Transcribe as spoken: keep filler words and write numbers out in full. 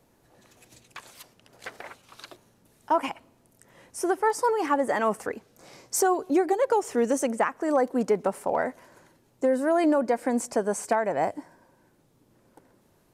Okay, so the first one we have is N O three. So you're gonna go through this exactly like we did before. There's really no difference to the start of it.